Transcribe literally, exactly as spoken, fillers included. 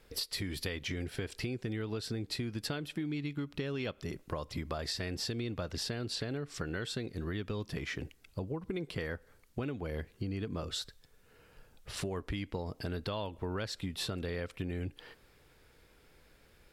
It's Tuesday, June fifteenth, and you're listening to the Times Review Media Group Daily Update, brought to you by San Simeon by the Sound Center for Nursing and Rehabilitation. Award-winning care when and where you need it most. Four people and a dog were rescued Sunday afternoon